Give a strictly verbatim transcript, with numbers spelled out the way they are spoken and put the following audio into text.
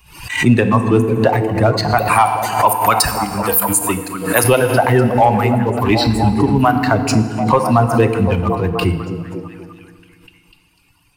in the northwest of the agricultural hub of Bothaville in the Free State, as well as the iron ore mining operations in Kuruman, Kathu, Postmansberg, and the Northern Cape.